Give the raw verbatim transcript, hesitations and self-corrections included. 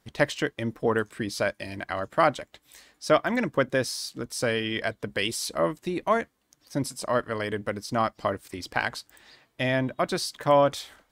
texture importer preset in our project. So I'm going to put this, let's say, at the base of the art, since it's art related, but it's not part of these packs. And I'll just call it